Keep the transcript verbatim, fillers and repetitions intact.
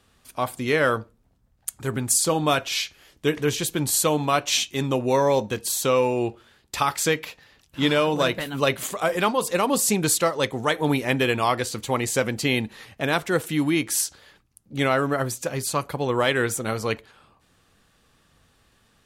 off the air, there've been so much, there, there's just been so much in the world that's so toxic. You know, like, like it almost, it almost seemed to start like right when we ended in August of twenty seventeen. And after a few weeks, you know, I remember I was, I saw a couple of writers and I was like,